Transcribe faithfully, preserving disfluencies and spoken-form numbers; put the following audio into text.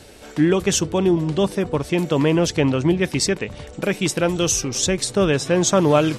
lo que supone un doce por ciento menos que en dos mil diecisiete, registrando su sexto descenso anual